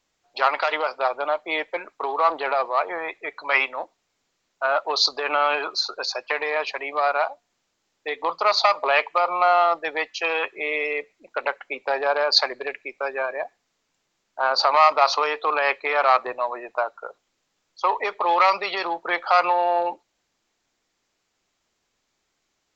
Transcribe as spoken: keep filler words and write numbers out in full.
ਜਾਣਕਾਰੀ ਵਾਸਤੇ ਦੱਸ ਦੇਣਾ ਵੀ ਇਹ ਪ੍ਰੋਗਰਾਮ ਜਿਹੜਾ ਵਾ ਇਹ ਇੱਕ ਮਈ ਨੂੰ ਉਸ ਦਿਨ ਸੈਚਰਡੇ ਆ, ਸ਼ਨੀਵਾਰ ਆ, ਤੇ ਗੁਰਦੁਆਰਾ ਸਾਹਿਬ ਬਲੈਕਬਰਨ ਦੇ ਵਿੱਚ ਇਹ ਕੰਡਕਟ ਕੀਤਾ ਜਾ ਰਿਹਾ, ਸੈਲੀਬ੍ਰੇਟ ਕੀਤਾ ਜਾ ਰਿਹਾ। ਸਮਾਂ ਦਸ ਵਜੇ ਤੋਂ ਲੈ ਕੇ ਰਾਤ ਦੇ ਨੌ ਵਜੇ ਤੱਕ। ਸੋ ਇਹ ਪ੍ਰੋਗਰਾਮ ਦੀ ਜੇ ਰੂਪ ਰੇਖਾ ਨੂੰ